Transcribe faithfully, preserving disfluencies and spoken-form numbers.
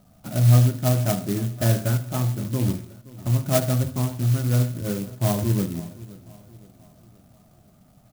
hazır kalkan istersen Samsung'da olur. Ama kalkanda Samsung'da biraz e, pahalı olabilir.